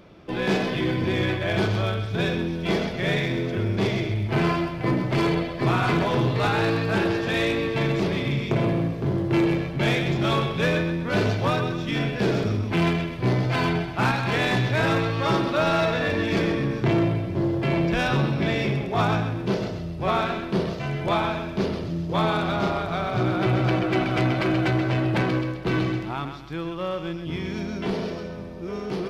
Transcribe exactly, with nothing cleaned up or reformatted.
Still loving you.